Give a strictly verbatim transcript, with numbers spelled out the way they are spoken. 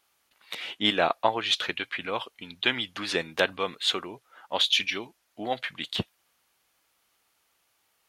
Il a enregistré depuis lors une demi-douzaine d'albums solo, en studio ou en public.